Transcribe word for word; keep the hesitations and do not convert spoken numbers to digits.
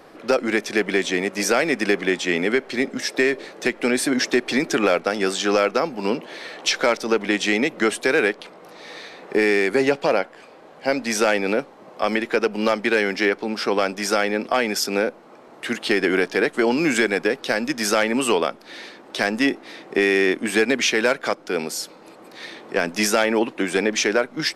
da üretilebileceğini, dizayn edilebileceğini ve üç D teknolojisi ve üç D printerlardan, yazıcılardan bunun çıkartılabileceğini göstererek e, ve yaparak hem dizaynını, Amerika'da bundan bir ay önce yapılmış olan dizaynın aynısını Türkiye'de üreterek ve onun üzerine de kendi dizaynımız olan, kendi e, üzerine bir şeyler kattığımız, yani dizaynı olup da üzerine bir şeyler, üç